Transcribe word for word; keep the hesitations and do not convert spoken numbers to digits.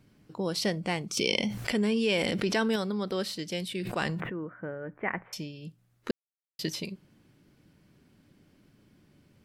过圣诞节，可能也比较没有那么多时间去关注和假期事情。